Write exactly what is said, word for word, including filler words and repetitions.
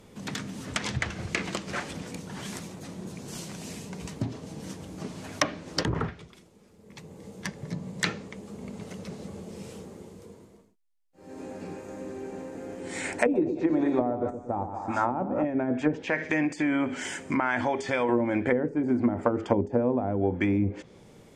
Hey, it's Jimmy Lee Lara, the Sock Snob, and I've just checked into my hotel room in Paris. This is my first hotel I will be